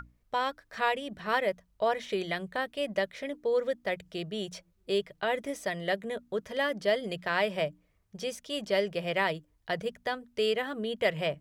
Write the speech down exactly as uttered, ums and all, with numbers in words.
पाक खाड़ी भारत और श्रीलंका के दक्षिण पूर्व तट के बीच एक अर्ध संलग्न उथला जल निकाय है जिसकी जल गहराई अधिकतम तेरह मीटर है।